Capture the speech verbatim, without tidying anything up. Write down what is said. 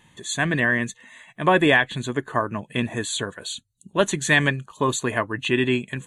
to seminarians and by the actions of the cardinal in his service. Let's examine closely how rigidity and